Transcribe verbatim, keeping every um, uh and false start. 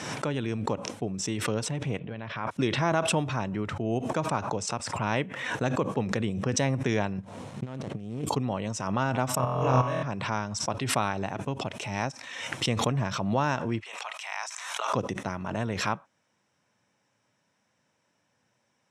ก็อย่าลืมกดปุ่ม See First ให้เพจด้วยนะครับหรือถ้ารับชมผ่าน YouTube ก็ฝากกด Subscribe และกดปุ่มกระดิ่งเพื่อแจ้งเตือนนอกจากนี้คุณหมอยังสามารถรับฟังเราได้ผ่านทาง Spotify และ Apple Podcast เพียงค้นหาคำว่า วี พี เอ็น Podcast แล้วกดติดตามมาได้เลยครับ